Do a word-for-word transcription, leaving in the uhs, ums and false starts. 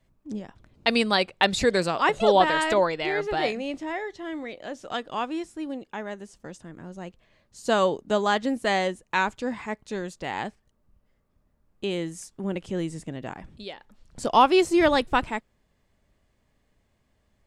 Yeah. I mean, like, I'm sure there's a I whole other story there. Here's but the, thing. the entire time, re- like, obviously, when I read this the first time, I was like, so the legend says after Hector's death is when Achilles is going to die. Yeah. So obviously, you're like, fuck Hector.